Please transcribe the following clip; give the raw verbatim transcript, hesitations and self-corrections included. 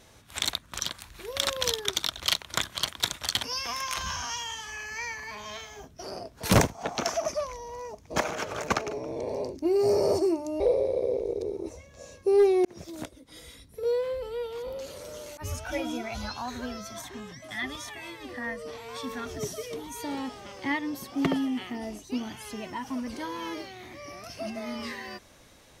This is crazy right now. All the babies are screaming. Abby's screaming because she felt the seesaw. Adam's screaming because he wants to get back on the dog. And then